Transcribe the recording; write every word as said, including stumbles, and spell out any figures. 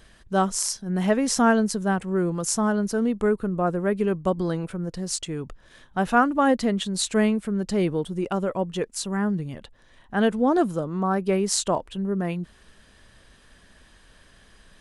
Thus, in the heavy silence of that room, a silence only broken by the regular bubbling from the test tube, I found my attention straying from the table to the other objects surrounding it, and at one of them my gaze stopped and remained.